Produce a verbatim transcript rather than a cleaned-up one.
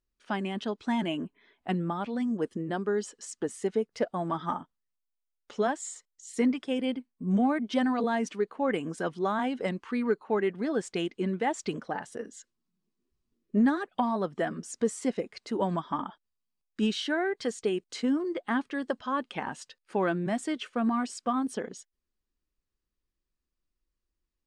financial planning, and modeling with numbers specific to Omaha. Plus, syndicated, more generalized recordings of live and pre-recorded real estate investing classes. Not all of them specific to Omaha. Be sure to stay tuned after the podcast for a message from our sponsors.